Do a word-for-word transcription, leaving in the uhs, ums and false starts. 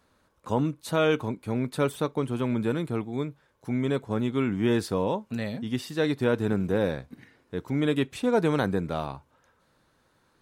검찰, 경찰 수사권 조정 문제는 결국은 국민의 권익을 위해서 네. 이게 시작이 돼야 되는데 국민에게 피해가 되면 안 된다.